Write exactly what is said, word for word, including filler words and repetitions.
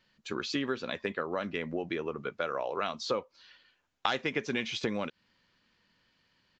to receivers, and I think our run game will be a little bit better all around. So I think it's an interesting one.